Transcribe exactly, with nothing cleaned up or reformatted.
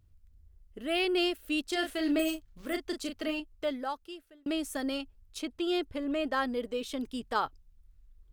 रे ने फीचर फिल्में, वृत्तचित्रें ते लौह्‌की फिल्में सनै छित्तिएं फिल्में दा निर्देशन कीता।